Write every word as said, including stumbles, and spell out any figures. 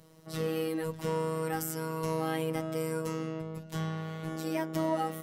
Que meu coração ainda é teu, que a tua